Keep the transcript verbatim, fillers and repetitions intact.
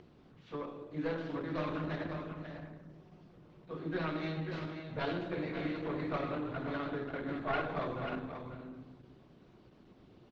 तो इधर forty thousand है, तो इधर हमें बैलेंस करने के लिए फोर्टी थाउजेंड हमें यहाँ पे थर्टी फाइव थाउजेंड